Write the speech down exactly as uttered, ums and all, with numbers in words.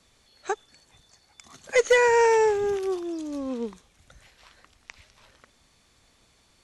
Hop. Aduh.